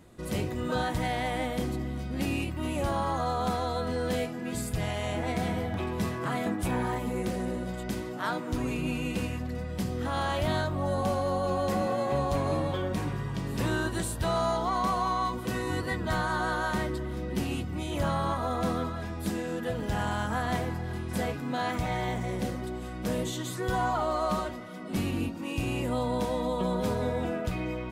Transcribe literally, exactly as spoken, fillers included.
Take my hand, lead me on, let me stand. I am tired, I'm weak, I am worn. Through the storm, through the night, lead me on to the light. Take my hand, precious Lord, lead me home.